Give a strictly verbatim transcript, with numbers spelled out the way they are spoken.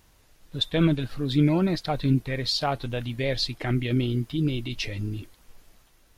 Lo stemma del Frosinone è stato interessato da diversi cambiamenti nei decenni.